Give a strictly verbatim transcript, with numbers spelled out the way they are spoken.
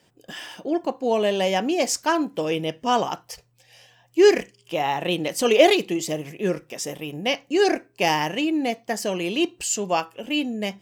ulkopuolelle ja mies kantoi ne palat. Jyrkkää rinnettä, se oli erityisen jyrkkä se rinne, jyrkkää rinnettä, se oli lipsuva rinne